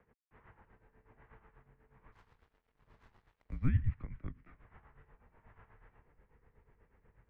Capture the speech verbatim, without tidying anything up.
Зайди в контакт.